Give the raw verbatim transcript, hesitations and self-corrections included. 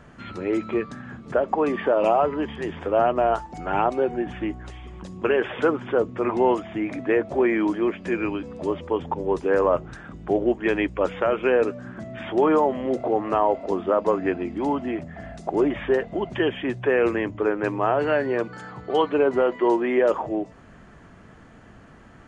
smejke, tako i sa različnih strana namernici, bez srca trgovci, gde koji u ljuštiri gospodskog odela pogubljeni pasažer, svojom mukom naoko zabavljeni ljudi, koji se utešitelnim prenemaganjem odreda dovijahu